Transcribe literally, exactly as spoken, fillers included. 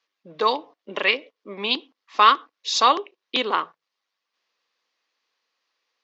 do, re, mi, fa, sol i la.